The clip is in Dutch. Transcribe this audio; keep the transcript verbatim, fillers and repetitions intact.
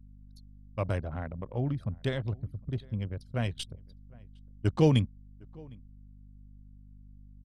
waarbij de Haarlemmer Olie van dergelijke verplichtingen werd vrijgesteld. De koning